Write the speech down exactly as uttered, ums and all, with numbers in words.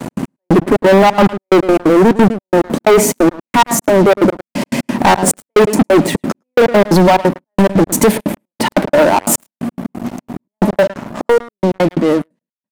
between the non-building and the leaving, replacing, passing building, uh, space made through clearing is one kind of it's different type of us. The whole negative